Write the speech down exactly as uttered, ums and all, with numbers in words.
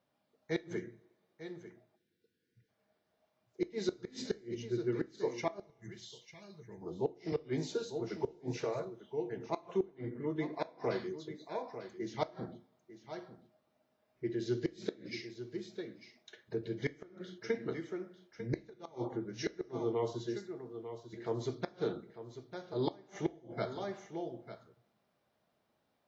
Envy. Envy. It is at this stage that the risk of child abuse, from emotional incest with a golden child, and up to and including outright incest, is heightened. Is heightened. It is at this stage, is at this stage that the different treatment, different treatment meted out to the children of the narcissist, children of the narcissist becomes a pattern, becomes a pattern, a lifelong pattern, a lifelong pattern.